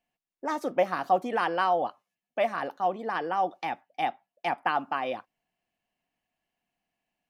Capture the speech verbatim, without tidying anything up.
ล่าสุดไปหาเขาที่ร้านเหล้าอ่ะไปหาเขาที่ร้านเหล้าแอบแอบแอบตามไปอ่ะ